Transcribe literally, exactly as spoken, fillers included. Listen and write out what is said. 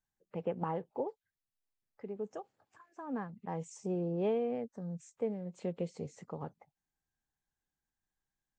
되게 맑고 그리고 좀 선선한 날씨에 좀 시드니를 즐길 수 있을 것 같아요.